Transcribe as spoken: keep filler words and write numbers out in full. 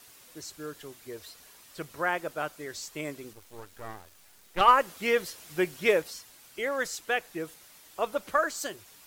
the spiritual gifts to brag about their standing before God. God gives the gifts irrespective of the person.